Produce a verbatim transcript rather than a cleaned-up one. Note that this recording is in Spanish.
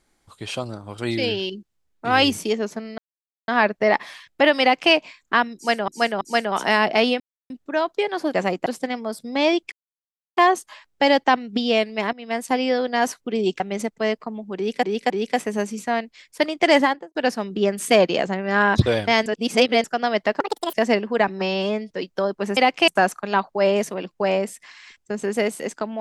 Porque ya no, horrible. Sí. Ay, Y sí, esas son una una jartera. Pero mira que, am, bueno, bueno, a- ahí en propio nosotros ahí tenemos médicas, pero también me- a mí me han salido unas jurídicas, también se puede como jurídicas, jurídicas, esas sí son, son interesantes, pero son bien serias. A mí me da, sí, me dan dice cuando me toca hacer el juramento y todo, y pues mira que estás con la juez o el juez, entonces es, es como